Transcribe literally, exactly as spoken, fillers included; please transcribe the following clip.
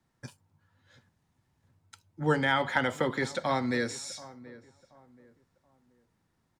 we're now kind of focused on this